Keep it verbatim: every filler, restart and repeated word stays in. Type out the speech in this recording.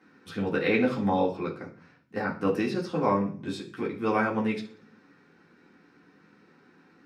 Misschien wel de enige mogelijke. Ja, dat is het gewoon. Dus ik, ik wil daar helemaal niks